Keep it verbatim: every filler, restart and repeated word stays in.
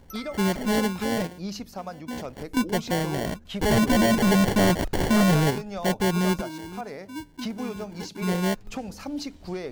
일억 팔백이십사만 육천백오십 호 기부요정은요, 구독자 십팔 회, 기부요정 이십일 회, 총 삼십구 회